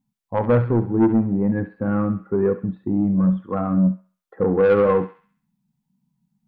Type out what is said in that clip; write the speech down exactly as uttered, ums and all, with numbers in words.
All vessels leaving the inner sound for the open sea must round Tawero